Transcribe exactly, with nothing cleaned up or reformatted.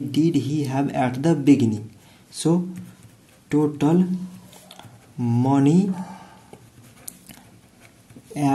did he have at the beginning. So total money